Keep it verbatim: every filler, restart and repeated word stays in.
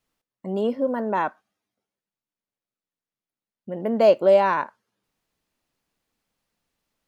อันนี้คือมันแบบ เหมือนเป็นเด็กเลยอะ